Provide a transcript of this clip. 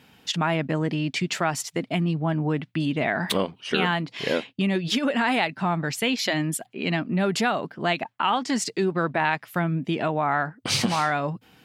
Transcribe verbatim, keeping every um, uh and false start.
my ability to trust that anyone would be there. Oh, sure. And, yeah. you know, you and I had conversations, you know, no joke, like I'll just Uber back from the O R tomorrow